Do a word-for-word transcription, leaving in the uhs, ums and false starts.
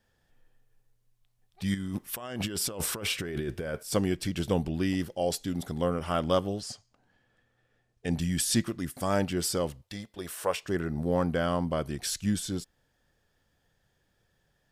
Do you find yourself frustrated that some of your teachers don't believe all students can learn at high levels? And do you secretly find yourself deeply frustrated and worn down by the excuses